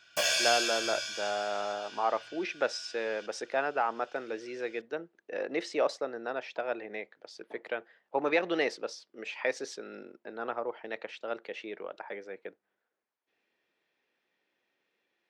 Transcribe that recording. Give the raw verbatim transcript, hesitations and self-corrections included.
لا، لا، لأ، ده ما أعرفوش بس بس كندا عامةً لذيذة جدًا، آآ نِفْسي أصلًا إن أنا أشتغل هناك، بس الفكرة هُم بياخدوا ناس بس مش حاسس إن إن أنا هاروح هناك أشتغل cashier والّا حاجة زي كده.